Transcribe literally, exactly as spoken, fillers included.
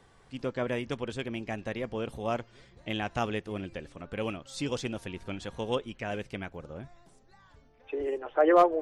cabradito, por eso que me encantaría poder jugar en la tablet o en el teléfono. Pero bueno, sigo siendo feliz con ese juego y cada vez que me acuerdo, ¿eh? Sí, nos ha llevado